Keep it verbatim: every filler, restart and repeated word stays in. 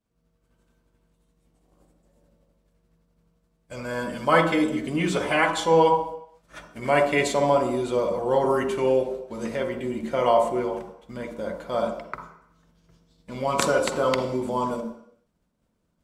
And then in my case, you can use a hacksaw. In my case, I'm going to use a, a rotary tool with a heavy duty cutoff wheel to make that cut. And once that's done, we'll move on to